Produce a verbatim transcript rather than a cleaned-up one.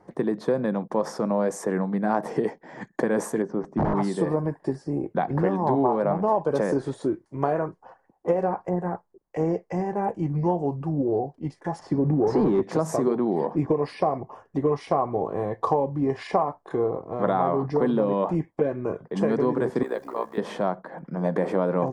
Le leggende non possono essere nominate per essere sostituite. Assolutamente sì. Dai, quel No, duo ma, era... ma no per essere Cioè, sostituiti, ma era, era, era, e- era il nuovo duo, il classico duo, sì, no? Che il c'è classico stato. duo. Li conosciamo, li conosciamo eh, Kobe e Shaq, eh, Michael Bravo, Jordan e quello... Pippen, Il cioè, mio duo capito? preferito è Kobe e Shaq. Non mi piaceva troppo.